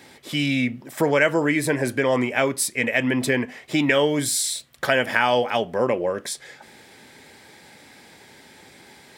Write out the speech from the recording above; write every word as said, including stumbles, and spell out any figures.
He, for whatever reason, has been on the outs in Edmonton. He knows kind of how Alberta works.